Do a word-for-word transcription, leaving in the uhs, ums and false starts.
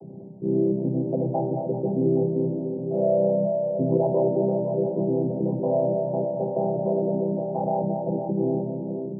Segura a bomba, não pode, não pode,